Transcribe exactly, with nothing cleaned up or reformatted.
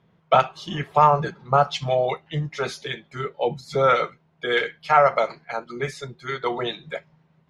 But he found it much more interesting to observe the caravan and listen to the wind.